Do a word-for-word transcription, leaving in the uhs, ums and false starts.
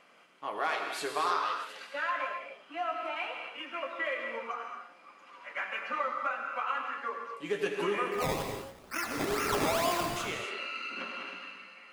All right, you survived. Got it. You okay? He's okay, woman. I got the tour plan for antidote. You got the tour plan? Oh, shit.